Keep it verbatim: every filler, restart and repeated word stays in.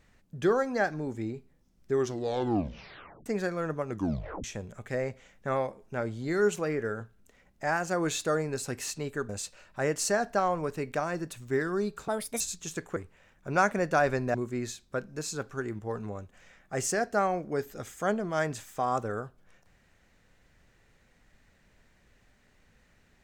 During that movie, there was a lot of things I learned about negotiation, okay? Now, now years later, as I was starting this like sneaker business, I had sat down with a guy that's very close. This is just a quick. I'm not going to dive into movies, but this is a pretty important one. I sat down with a friend of mine's father.